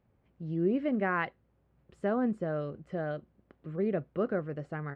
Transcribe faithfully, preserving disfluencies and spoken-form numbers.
You even got so-and-so to read a book over the summer.